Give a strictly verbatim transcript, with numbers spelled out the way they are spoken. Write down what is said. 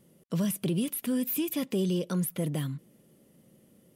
Вас приветствует сеть отелей «Амстердам».